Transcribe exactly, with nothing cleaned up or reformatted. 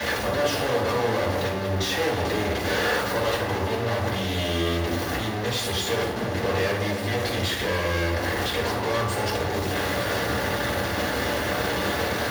私の考えチェーンで私の音楽にinvest to stellen wanneer die wirklich äh, ich kann gewoon voorstellen